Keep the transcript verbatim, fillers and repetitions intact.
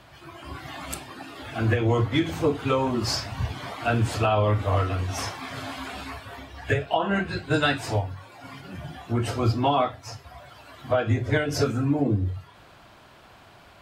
And they wore beautiful clothes and flower garlands. They honored the nightfall, which was marked by the appearance of the moon